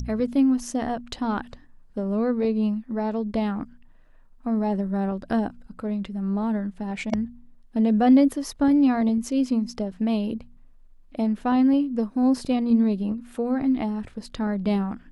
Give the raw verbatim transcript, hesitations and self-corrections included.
Everything was set up taut, the lower rigging rattled down, or rather rattled up, according to the modern fashion, an abundance of spun yarn and seizing stuff made, and finally the whole standing rigging, fore and aft, was tarred down.